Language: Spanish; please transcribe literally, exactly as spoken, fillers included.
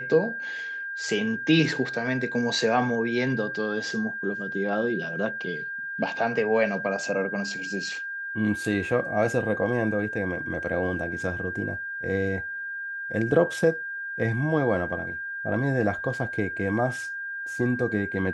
esto, sentís justamente cómo se va moviendo todo ese músculo fatigado y la verdad que bastante bueno para cerrar con ese ejercicio. Mm, Sí, yo a veces recomiendo, viste, que me, me preguntan quizás rutina. Eh, el drop set es muy bueno para mí. Para mí es de las cosas que, que más siento que, que me